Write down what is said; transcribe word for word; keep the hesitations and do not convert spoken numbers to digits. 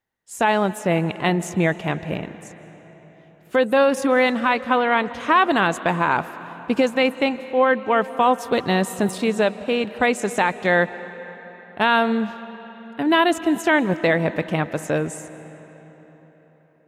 silencing and smear campaigns. For those who are in high color on Kavanaugh's behalf because they think Ford bore false witness since she's a paid crisis actor, um, I'm not as concerned with their hippocampuses.